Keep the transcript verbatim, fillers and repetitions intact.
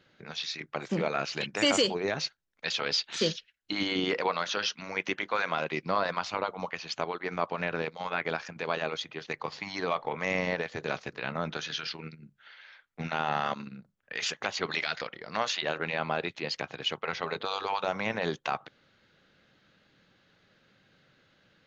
no sé si parecido a las lentejas sí, sí. judías, eso es. Sí. Y bueno, eso es muy típico de Madrid, ¿no? Además ahora como que se está volviendo a poner de moda que la gente vaya a los sitios de cocido, a comer, etcétera, etcétera, ¿no? Entonces eso es un, una... es casi obligatorio, ¿no? Si has venido a Madrid tienes que hacer eso, pero sobre todo luego también el tap.